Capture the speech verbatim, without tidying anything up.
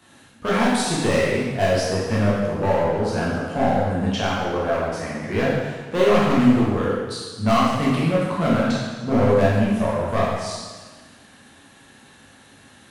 Perhaps today, as they pin up the laurels and the palm in the chapel of Alexandria, they are humming the words, not thinking of Clement more than he thought of us.